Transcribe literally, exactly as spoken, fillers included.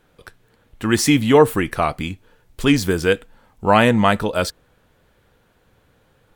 To receive your free copy, please visit Ryan Michael S.